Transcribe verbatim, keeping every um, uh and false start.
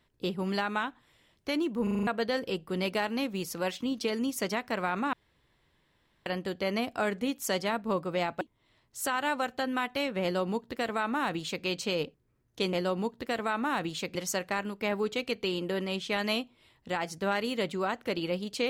એ હુમલામાં તેની ભૂમિકા બદલ એક ગુનેગારને વીસ વર્ષની જેલની સજા કરવામાં આવી, પરંતુ તેને અડધી જ સજા ભોગવ્યા પછી સારા વર્તન માટે વહેલો મુક્ત કરવામાં આવી શકે છે કે વહેલો મુક્ત કરવામાં આવી શકે. સરકારનું કહેવું છે કે તે ઇન્ડોનેશિયાને રાજદ્વારી રજૂઆત કરી રહી છે